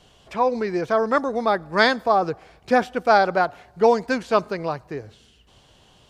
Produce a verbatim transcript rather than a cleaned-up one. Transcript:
told me this. I remember when my grandfather testified about going through something like this.